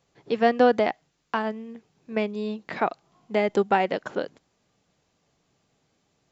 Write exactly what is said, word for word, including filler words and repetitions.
even though there aren't many crowd there to buy the clothes